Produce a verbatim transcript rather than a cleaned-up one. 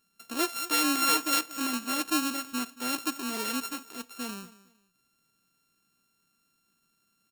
Roststeinhase kann man heute jedoch noch deutlich in der Landschaft erkennen.